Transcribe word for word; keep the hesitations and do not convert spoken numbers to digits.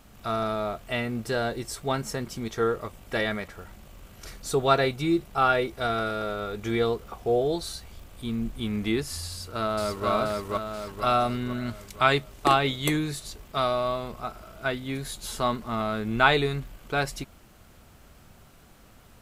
uh, and uh, it's one centimeter of diameter. So what I did, I uh, drilled holes in in this uh, rod. Uh, um, I I used uh, I used some uh, nylon plastic.